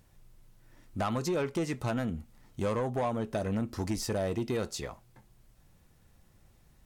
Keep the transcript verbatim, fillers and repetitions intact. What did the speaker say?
나머지 열 개 지파는 여로보암을 따르는 북이스라엘이 되었지요.